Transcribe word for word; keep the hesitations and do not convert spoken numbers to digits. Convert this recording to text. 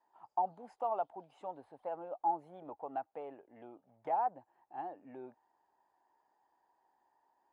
en boostant la production de ce fameux enzyme qu'on appelle le G A D, hein, le